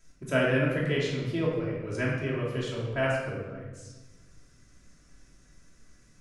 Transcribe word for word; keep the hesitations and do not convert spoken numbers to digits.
Its identification keel plate was empty of official passcode rights.